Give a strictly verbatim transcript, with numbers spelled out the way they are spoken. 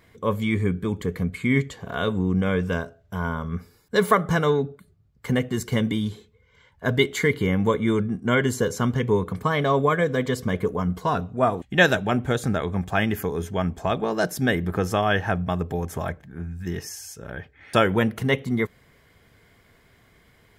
of you who built a computer will know that um, the front panel connectors can be a bit tricky, and what you'll notice that some people will complain, oh, why don't they just make it one plug? Well, you know that one person that will complain if it was one plug? Well, that's me, because I have motherboards like this. So, so when connecting your